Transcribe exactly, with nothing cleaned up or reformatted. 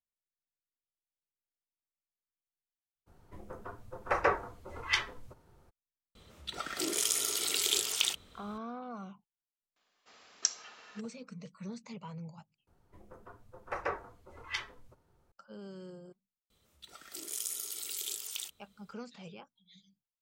아, 요새 근데 그런 스타일 많은 것 같아. 그, 약간 그런 스타일이야?